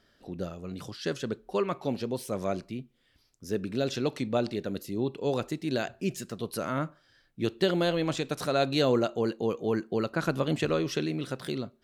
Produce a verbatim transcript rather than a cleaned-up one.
נקודה, אבל אני חושב שבכל מקום שבו סבלתי, זה בגלל שלא קיבלתי את המציאות, או רציתי להאיץ את התוצאה יותר מהר ממה שהייתה צריכה להגיע, או, או, או, או, או לקחת דברים שלא היו שלי מלכתחילה.